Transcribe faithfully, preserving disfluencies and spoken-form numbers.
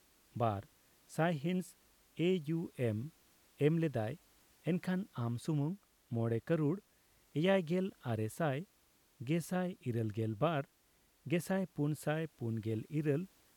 ᱵᱟᱨ ᱥᱟᱭᱦᱤᱸᱥ ᱮ U M ᱮᱢ ᱞᱮᱫᱟᱭ, ᱮᱱᱠᱷᱟᱱ ᱟᱢ ᱥᱩᱢᱩᱝ ᱢᱚᱲᱮ ᱠᱟᱨᱩᱲ ᱮᱭᱟᱭᱜᱮᱞ ᱟᱨᱮᱥᱟᱭ ᱜᱮᱥᱟᱭ ᱤᱨᱟᱹᱞᱜᱮᱞ ᱵᱟᱨ ᱜᱮᱥᱟᱭ ᱯᱩᱱ ᱥᱟᱭ ᱯᱩᱱᱜᱮᱞ ᱤᱨᱟᱹᱞ